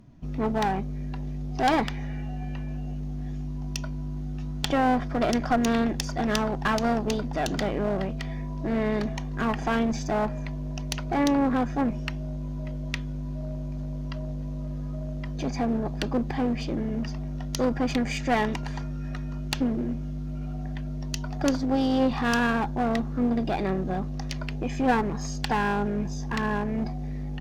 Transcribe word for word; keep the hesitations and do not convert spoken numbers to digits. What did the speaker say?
Bye-bye. So yeah. Just put it in the comments and I'll, I will read them, don't you worry. And I'll find stuff and we'll have fun. Just having a look for good potions. Good potion of strength. Hmm. Because we have, well, I'm going to get an anvil. A few armor stands and